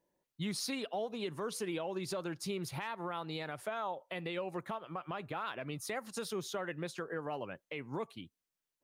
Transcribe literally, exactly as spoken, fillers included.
you see all the adversity all these other teams have around the N F L, and they overcome it. My, my God, I mean, San Francisco started Mister Irrelevant, a rookie,